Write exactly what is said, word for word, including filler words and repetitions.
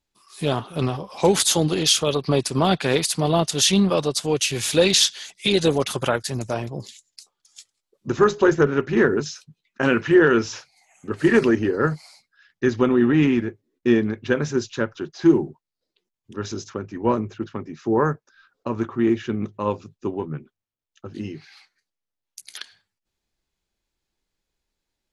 ja, een hoofdzonde is waar dat mee te maken heeft. Maar laten we zien waar dat woordje vlees eerder wordt gebruikt in de Bijbel. The first place that it appears, and it appears repeatedly here, is when we read in Genesis chapter two, verses twenty-one through twenty-four, of the creation of the woman, of Eve.